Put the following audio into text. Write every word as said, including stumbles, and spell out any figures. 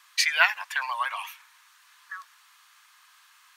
See that? I'll turn my light off.